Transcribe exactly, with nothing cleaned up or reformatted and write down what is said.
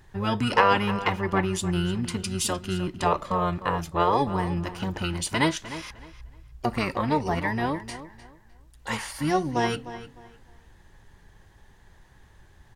We'll be adding everybody's name to d silky dot com as well when the campaign is finished. Okay, on a lighter note, I feel like